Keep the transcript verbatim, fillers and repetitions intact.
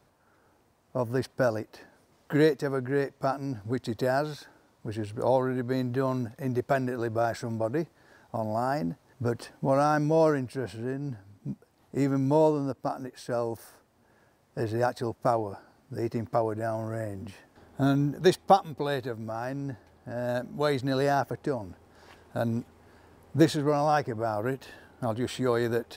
of this pellet. Great to have a great pattern, which it has, which has already been done independently by somebody online. But what I'm more interested in, even more than the pattern itself, is the actual power, the heating power downrange. And this pattern plate of mine uh, weighs nearly half a tonne. And this is what I like about it. I'll just show you that